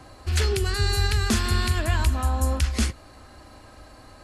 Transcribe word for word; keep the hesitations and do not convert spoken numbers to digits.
tomorrow.